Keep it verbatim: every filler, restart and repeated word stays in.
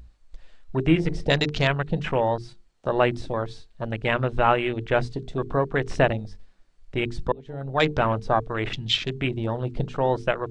With these extended camera controls, the light source, and the gamma value adjusted to appropriate settings, the exposure and white balance operations should be the only controls that require